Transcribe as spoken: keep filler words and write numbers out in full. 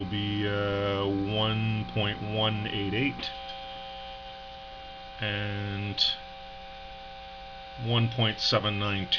will be uh, one point one eight eight and one point seven nine two.